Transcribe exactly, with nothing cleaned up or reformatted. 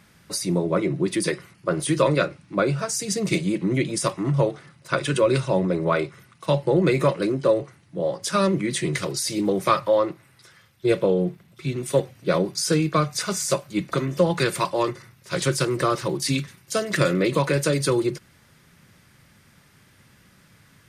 事務委員會主席民主黨人米克斯星期二五月二十五號提出咗呢項名為確保美國領導和參與全球事務法案。呢一部篇幅有四百七十頁咁多嘅法案，提出增加投資、增強美國嘅製造業。